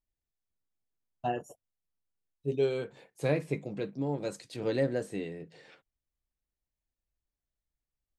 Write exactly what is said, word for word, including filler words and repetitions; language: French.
Bah, c'est le c'est vrai que c'est complètement bah, ce que tu relèves là, c'est